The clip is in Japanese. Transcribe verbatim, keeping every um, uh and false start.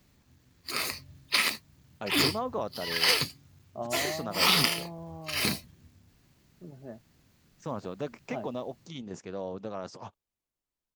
あれ、ドナウ川ってあれ、あずっと流れてるんですよ。そうですね。そうなんですよ。だ結構な、大きいんですけど、だからそ、あ、